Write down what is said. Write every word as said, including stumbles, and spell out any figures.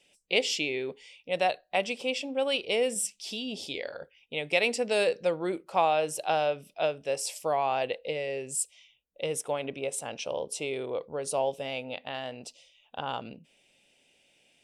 issue, you know, that education really is key here. You know, getting to the the root cause of of this fraud is is going to be essential to resolving and um